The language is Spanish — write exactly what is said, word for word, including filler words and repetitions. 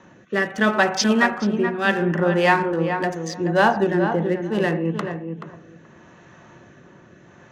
Las tropas chinas continuaron rodeando la ciudad durante el resto de la guerra.